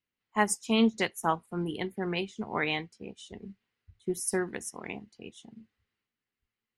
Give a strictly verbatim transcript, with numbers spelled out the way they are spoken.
has changed itself from the information orientation to service orientation.